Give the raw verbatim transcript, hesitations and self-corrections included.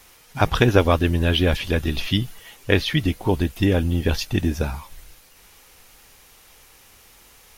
Après avoir déménagé à Philadelphie, elle suit des cours d'été à l'Université des Arts.